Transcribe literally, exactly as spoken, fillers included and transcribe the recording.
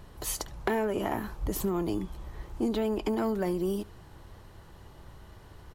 Just earlier this morning, injuring an old lady